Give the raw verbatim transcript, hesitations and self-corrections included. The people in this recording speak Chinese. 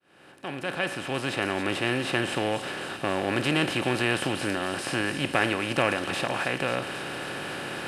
那我们在开始说之前呢，我们先先说，呃，我们今天提供这些数字呢，是一般有一到两个小孩的